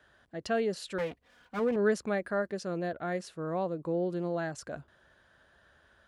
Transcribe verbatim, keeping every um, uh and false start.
I tell you straight, I wouldn't risk my carcass on that ice for all the gold in Alaska."